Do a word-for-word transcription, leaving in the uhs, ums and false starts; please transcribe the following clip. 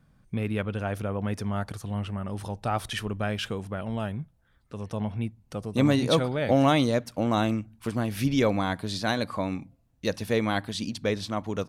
mediabedrijven daar wel mee te maken dat er langzaamaan overal tafeltjes worden bijgeschoven bij online. Dat het dan nog niet, dat het ja, maar niet ook zo werkt. Online, je hebt online, volgens mij videomakers, is eigenlijk gewoon ja, tv-makers die iets beter snappen hoe dat